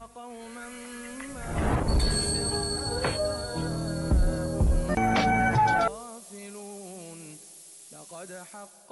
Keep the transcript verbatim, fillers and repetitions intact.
قوما